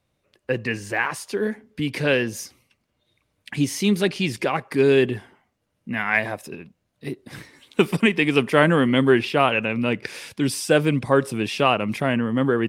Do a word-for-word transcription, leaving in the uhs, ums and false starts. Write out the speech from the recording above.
a disaster because he seems like he's got good. Now I have to. It, the funny thing is I'm trying to remember his shot and I'm like, there's seven parts of his shot. I'm trying to remember everything.